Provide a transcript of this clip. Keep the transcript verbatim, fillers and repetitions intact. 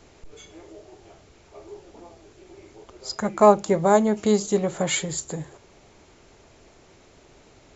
скакалки ваню пиздили фашисты